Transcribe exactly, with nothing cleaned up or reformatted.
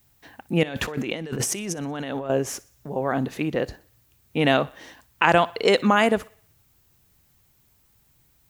you know, toward the end of the season when it was, well, we're undefeated. You know, I don't, it might have